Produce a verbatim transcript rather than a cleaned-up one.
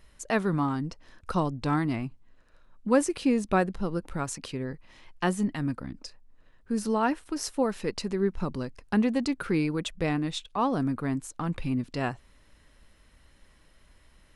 Evrémonde, called Darnay, was accused by the public prosecutor as an emigrant, whose life was forfeit to the Republic under the decree which banished all emigrants on pain of death.